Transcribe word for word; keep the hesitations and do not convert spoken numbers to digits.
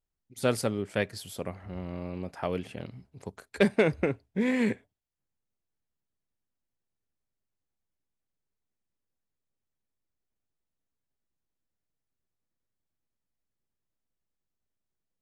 مسلسل فاكس بصراحة، آه، ما تحاولش يعني فكك.